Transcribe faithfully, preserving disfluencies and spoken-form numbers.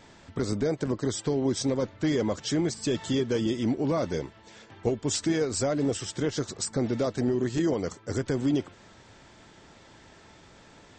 Прэзідэнты выкарыстоўваюць нават тыя магчымасці, якія дае ім улады. Паўпустыя залі на сустрэчах з кандыдатамі ў рэгіёнах – гэта вынік